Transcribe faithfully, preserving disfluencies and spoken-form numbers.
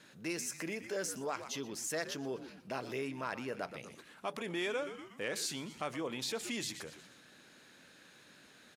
descritas no artigo sétimo da Lei Maria da Penha. A primeira é, sim, a violência física.